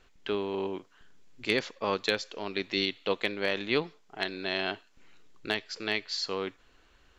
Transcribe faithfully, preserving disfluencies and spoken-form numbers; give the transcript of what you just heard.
to give or just only the token value, and uh, next next so it